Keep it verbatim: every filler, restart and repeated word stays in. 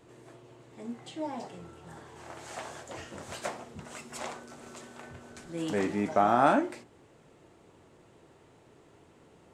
and dragonfly. Ladybug.